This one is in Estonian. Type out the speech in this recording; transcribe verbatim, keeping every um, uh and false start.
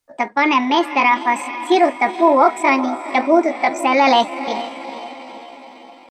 puudutab vanem meesterahvas, sirutab puu oksani ja puudutab selle lehti.